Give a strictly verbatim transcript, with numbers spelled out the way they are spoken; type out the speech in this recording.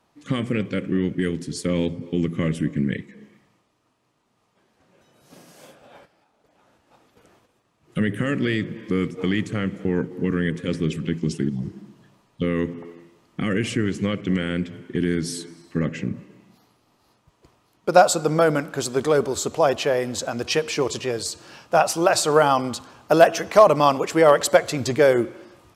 confident that we will be able to sell all the cars we can make. I mean, currently the, the lead time for ordering a Tesla is ridiculously long. So our issue is not demand, it is production. But that's at the moment because of the global supply chains and the chip shortages. That's less around electric car demand, which we are expecting to go